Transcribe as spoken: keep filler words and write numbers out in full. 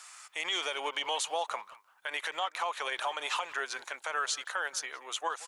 He knew that it would be most welcome, and he could not calculate how many hundreds in Confederacy currency it was worth.